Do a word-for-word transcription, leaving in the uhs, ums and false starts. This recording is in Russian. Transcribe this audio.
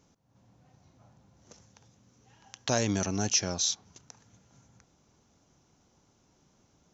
таймер на час